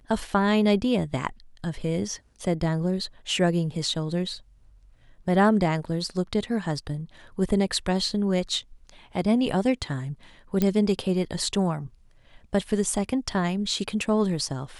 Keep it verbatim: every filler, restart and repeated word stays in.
"A fine idea, that, of his," said Danglars, shrugging his shoulders. Madame Danglars looked at her husband with an expression which, at any other time, would have indicated a storm, but for the second time she controlled herself.